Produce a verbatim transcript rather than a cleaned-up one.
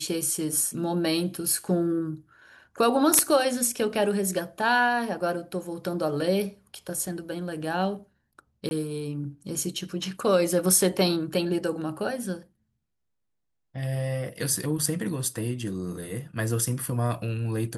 esses momentos com, com algumas coisas que eu quero resgatar. Agora eu tô voltando a ler, o que tá sendo bem legal. E esse tipo de coisa. Você tem, tem lido alguma coisa? É, eu, se- eu sempre gostei de ler, mas eu sempre fui uma- um leitor